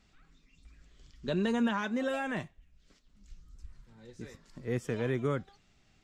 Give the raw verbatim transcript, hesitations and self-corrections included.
गंदे गंदे हाथ नहीं लगाना है। ऐसे ऐसे वेरी गुड।